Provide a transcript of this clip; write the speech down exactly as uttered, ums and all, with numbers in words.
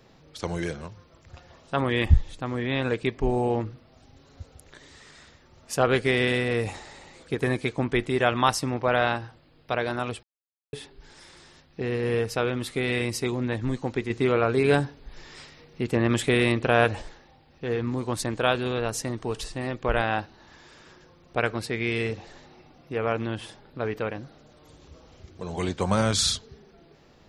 Está muy bien, ¿no? Está muy bien, está muy bien. El equipo sabe que, que tiene que competir al máximo para, para ganar los partidos. Eh, sabemos que en segunda es muy competitiva la liga y tenemos que entrar eh, muy concentrados al cien por ciento para, para conseguir llevarnos la victoria, ¿no? Bueno, un golito más